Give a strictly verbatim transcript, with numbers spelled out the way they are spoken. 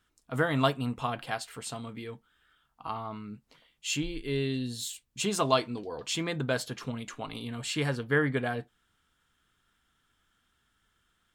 a very enlightening podcast for some of you. Um, she is, she's a light in the world. She made the best of twenty twenty. You know, she has a very good attitude.